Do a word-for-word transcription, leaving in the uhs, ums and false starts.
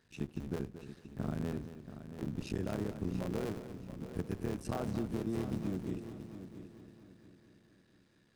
şekilde yani, yani bir şeyler yapılmalı. P T T sadece geriye gidiyor.